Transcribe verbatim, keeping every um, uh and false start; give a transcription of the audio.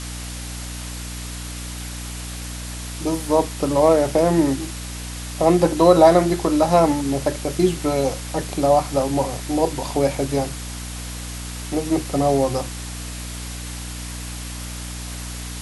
بالظبط، اللي هو يا فاهم، عندك دول العالم دي كلها ما تكتفيش بأكلة واحدة أو م- مطبخ واحد يعني. لازم التنوع ده.